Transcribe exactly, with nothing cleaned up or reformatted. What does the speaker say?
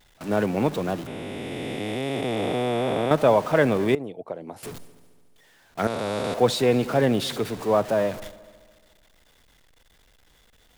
なるものとなり、あなたは彼の上に置かれます。あなたは教えに彼に祝福を与え、